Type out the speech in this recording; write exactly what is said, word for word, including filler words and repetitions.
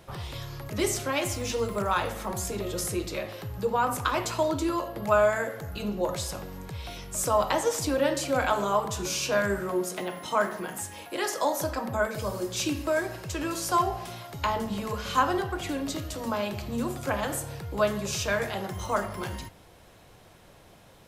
These phrase usually vary from city to city. The ones I told you were in Warsaw. So, as a student, you are allowed to share rooms and apartments. It is also comparatively cheaper to do so, and you have an opportunity to make new friends when you share an apartment.